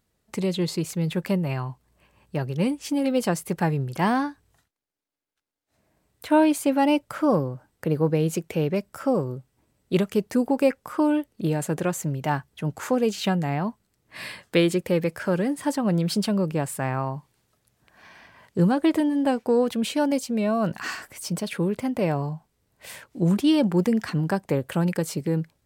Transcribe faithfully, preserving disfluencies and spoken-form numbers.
들려줄 수 있으면 좋겠네요. 여기는 신혜림의 저스트팝입니다. 트로이 시반의 Cool, 그리고 메이직 테이프의 Cool, 이렇게 두 곡의 Cool 이어서 들었습니다. 좀 쿨해지셨나요? 메이직 테이프의 Cool은 서정호님 신청곡이었어요. 음악을 듣는다고 좀 시원해지면 아, 진짜 좋을 텐데요. 우리의 모든 감각들, 그러니까 지금